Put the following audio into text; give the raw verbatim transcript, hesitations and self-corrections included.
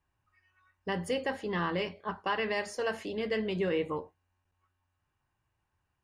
La Z finale appare verso la fine del Medioevo.